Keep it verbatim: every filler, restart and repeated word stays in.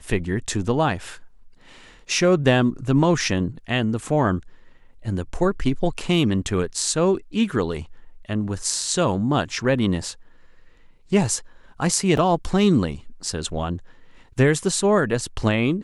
figure to the life, showed them the motion and the form, and the poor people came into it so eagerly and with so much readiness. "Yes, I see it all plainly," says one. "There's the sword as plain